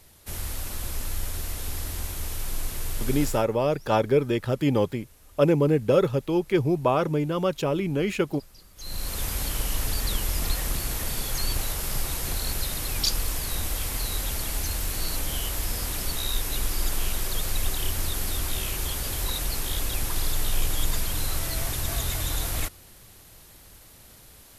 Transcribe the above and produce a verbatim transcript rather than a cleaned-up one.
આગની સારવાર કારગર દેખાતી નહોતી અને મને ડર હતો કે હું બાર મહિનામાં ચાલી નહીં શકું.